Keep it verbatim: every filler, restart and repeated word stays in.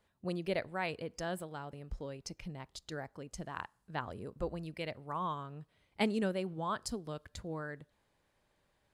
When you get it right, it does allow the employee to connect directly to that value. But when you get it wrong, and you know, they want to look toward